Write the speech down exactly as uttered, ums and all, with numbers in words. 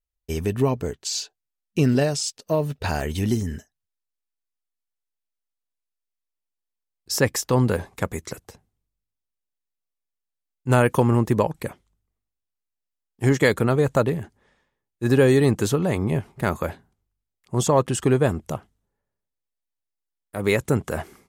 David Roberts. Inläst av Per Julin. Sextonde kapitlet. När kommer hon tillbaka? Hur ska jag kunna veta det? Det dröjer inte så länge, kanske. Hon sa att du skulle vänta. Jag vet inte.